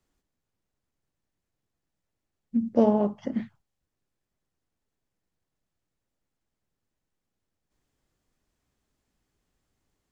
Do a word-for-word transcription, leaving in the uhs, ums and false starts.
बाप रे।